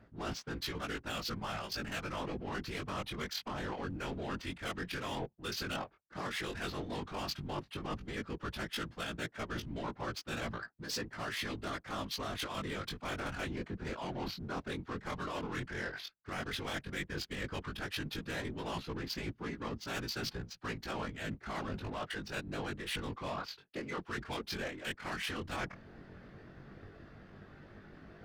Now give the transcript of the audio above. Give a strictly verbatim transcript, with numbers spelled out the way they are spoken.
less than two hundred thousand miles and have an auto warranty about to expire or no warranty coverage at all? Listen up. CarShield has a low-cost month-to-month vehicle protection plan that covers more parts than ever. Visit carshield.com slash audio to find out how you can pay almost nothing for covered auto repairs. Drivers who activate this vehicle protection today will also receive free roadside assistance, free towing, and car rental options at no additional cost. Get your free quote today at carshield dot com.